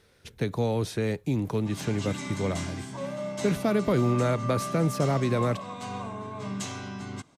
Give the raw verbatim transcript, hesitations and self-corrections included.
certe cose in condizioni particolari, per fare poi una abbastanza rapida marcia